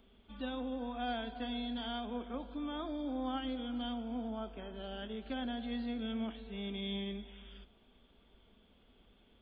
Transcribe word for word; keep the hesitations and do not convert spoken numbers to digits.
آتيناه حكما وعلما وكذلك نجزي المحسنين